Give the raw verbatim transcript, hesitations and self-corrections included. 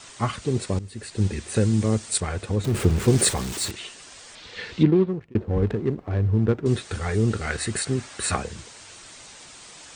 achtundzwanzigsten Dezember zweitausendfünfundzwanzig. Die Losung steht heute im hundertdreiunddreißigsten Psalm.